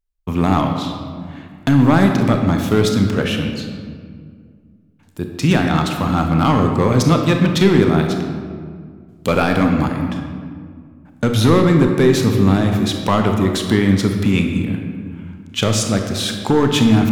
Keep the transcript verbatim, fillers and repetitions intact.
of Laos and write about my first impressions. The tea I asked for half an hour ago has not yet materialized, but I don't mind. Absorbing the pace of life is part of the experience of being here, just like the scorching afternoon